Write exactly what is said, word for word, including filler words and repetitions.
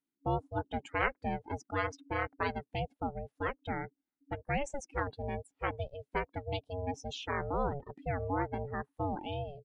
Both looked attractive as glanced back by the faithful reflector, but Grace's countenance had the effect of making Missus Charmont appear more than her full age.